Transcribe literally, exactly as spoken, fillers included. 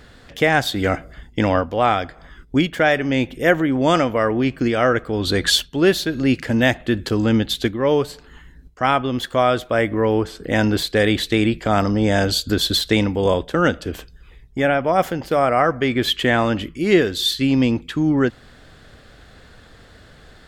Cassie, our, you know, our blog, we try to make every one of our weekly articles explicitly connected to limits to growth, problems caused by growth, and the steady state economy as the sustainable alternative. Yet I've often thought our biggest challenge is seeming too re-